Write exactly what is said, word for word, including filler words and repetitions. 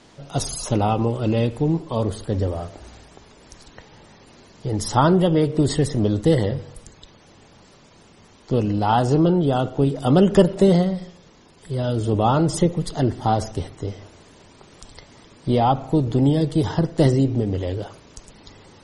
अस्सलामु अलैकुम और उसका जवाब। इंसान जब एक दूसरे से मिलते हैं तो लाज़िमन या कोई अमल करते हैं या जुबान से कुछ अल्फाज कहते हैं। ये आपको दुनिया की हर तहजीब में मिलेगा।